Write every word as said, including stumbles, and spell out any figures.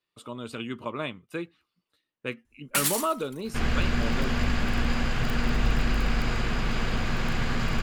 parce qu'on a un sérieux problème. Tu sais, fait qu'à un moment donné, c'est bien qu'on a...